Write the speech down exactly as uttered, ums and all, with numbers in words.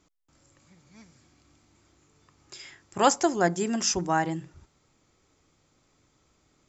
просто владимир шубарин